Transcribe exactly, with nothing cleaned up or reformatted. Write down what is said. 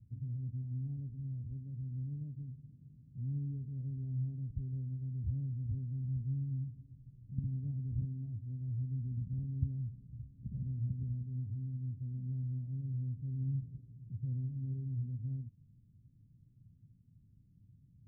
يصلح لكم أعمالكم ويغفر لكم ذنوبكم ومن يطع الله ورسوله فقد فاز فوزا عظيما. أما بعد فإن أصدق الحديث كتاب الله وخير الهدي هدي محمد صلى الله عليه وسلم وشر الأمور محدثاتها